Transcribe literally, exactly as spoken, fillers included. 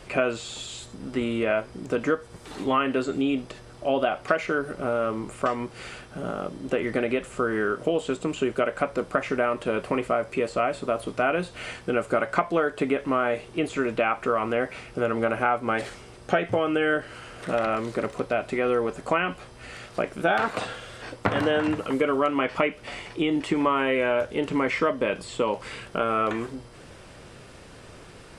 because the uh, the drip line doesn't need all that pressure um, from uh, that you're going to get for your whole system, so you've got to cut the pressure down to twenty-five P S I, so that's what that is. Then I've got a coupler to get my insert adapter on there, and then I'm going to have my pipe on there. uh, I'm going to put that together with a clamp like that, and then I'm going to run my pipe into my uh, into my shrub beds. So um,